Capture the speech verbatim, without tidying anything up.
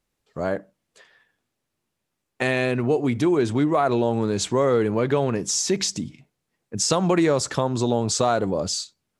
right? And what we do is we ride along on this road and we're going at sixty, and somebody else comes alongside of us